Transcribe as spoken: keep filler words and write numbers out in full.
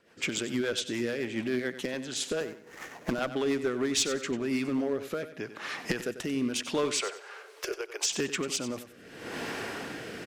at U S D A as you do here at Kansas State. And I believe their research will be even more effective if the team is closer to the constituents and the